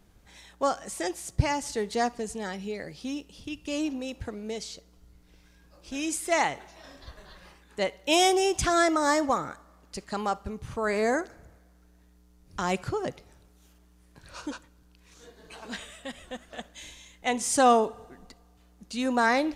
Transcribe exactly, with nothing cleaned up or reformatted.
Well, since Pastor Jeff is not here, he, he gave me permission. He said that any time I want to come up in prayer, I could. And so, do you mind